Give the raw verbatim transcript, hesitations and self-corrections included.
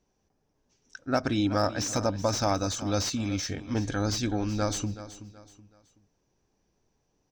La prima è stata basata sulla silice mentre la seconda su